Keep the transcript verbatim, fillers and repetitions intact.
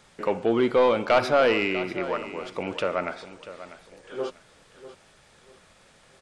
Con público en casa y, y bueno, pues con muchas ganas.